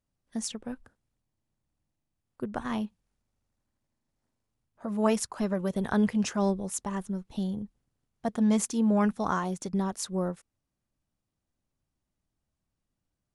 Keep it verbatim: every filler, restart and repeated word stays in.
Estabrook. Goodbye. Her voice quivered with an uncontrollable spasm of pain, but the misty, mournful eyes did not swerve.